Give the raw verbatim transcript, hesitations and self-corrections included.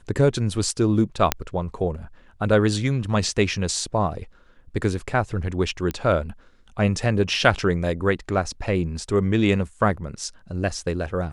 The curtains were still looped up at one corner, and I resumed my station as spy, because if Catherine had wished to return, I intended shattering their great glass panes to a million of fragments unless they let her out.